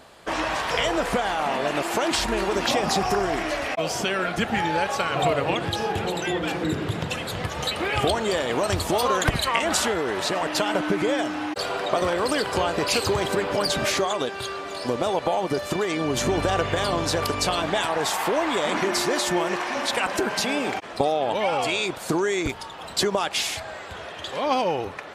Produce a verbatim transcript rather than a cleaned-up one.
And the foul, and the Frenchman with a chance at three. Well, serendipity that time for the Hornets. Fournier running floater, answers, and we're tied up again. By the way, earlier, Clyde, they took away three points from Charlotte. LaMelo Ball with a three was ruled out of bounds at the timeout as Fournier hits this one. He's got thirteen. Ball, Whoa. Deep three, too much. Oh.